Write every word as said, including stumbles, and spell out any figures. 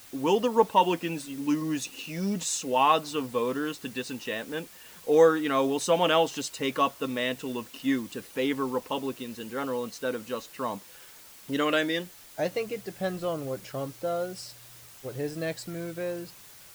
will the Republicans lose huge swaths of voters to disenchantment? Or, you know, will someone else just take up the mantle of Q to favor Republicans in general instead of just Trump? You know what I mean? I think it depends on what Trump does, what his next move is.